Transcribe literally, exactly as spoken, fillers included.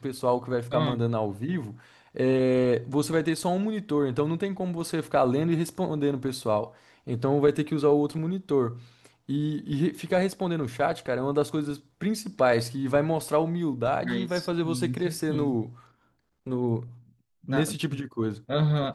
pessoal que vai ficar Ah, mandando ao vivo, é, você vai ter só um monitor, então não tem como você ficar lendo e respondendo o pessoal. Então vai ter que usar o outro monitor. E, e re- ficar respondendo o chat, cara, é uma das coisas principais que vai mostrar humildade e aí vai fazer você sim, crescer tranquilo. no, no, Na, nesse tipo de coisa. aham.